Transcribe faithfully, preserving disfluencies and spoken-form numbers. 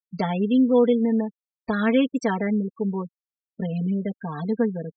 Diving ബോർഡിൽ നിന്ന് താഴേക്ക് ചാടാൻ നിൽക്കുമ്പോൾ പ്രേമയുടെ കാലുകൾ വിറച്ചു.